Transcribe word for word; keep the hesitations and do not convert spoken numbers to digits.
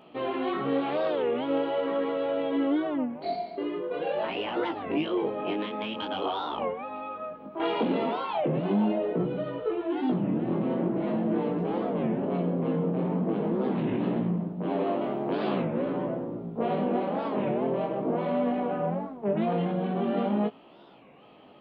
I arrest you in the name of the law.